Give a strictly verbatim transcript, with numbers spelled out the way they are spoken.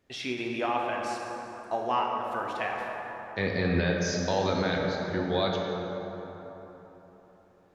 initiating the offense a lot in the first half. And, and that's all that matters. If you're watching